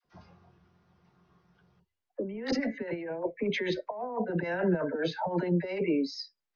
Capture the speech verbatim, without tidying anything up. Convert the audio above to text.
The music video features all the band members holding babies.